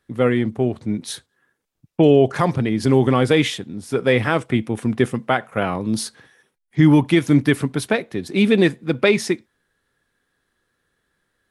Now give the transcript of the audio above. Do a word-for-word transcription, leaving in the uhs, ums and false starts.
very important for companies and organizations that they have people from different backgrounds who will give them different perspectives. Even if the basic